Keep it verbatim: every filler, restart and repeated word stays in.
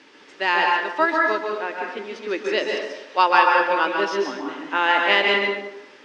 that the first book uh, continues to exist while I'm working on this one. Uh, and in